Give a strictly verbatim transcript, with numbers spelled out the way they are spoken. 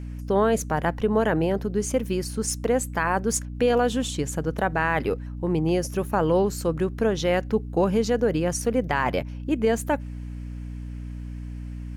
para aprimoramento dos serviços prestados pela Justiça do Trabalho. O ministro falou sobre o projeto Corregedoria Solidária e destacou